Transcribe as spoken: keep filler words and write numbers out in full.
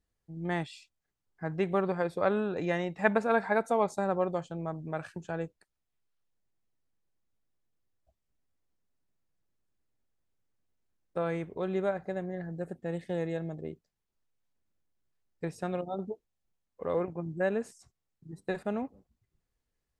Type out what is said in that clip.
ماشي. هديك برضو حي- سؤال، يعني تحب اسالك حاجات صعبه ولا سهله برضو عشان ما ما ارخمش عليك؟ طيب قول لي بقى كده، مين الهداف التاريخي لريال مدريد؟ كريستيانو رونالدو، راؤول جونزاليس، دي ستيفانو،